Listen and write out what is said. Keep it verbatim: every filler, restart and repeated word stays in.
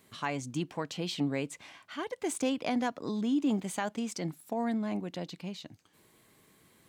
highest deportation rates. How did the state end up leading the Southeast in foreign language education?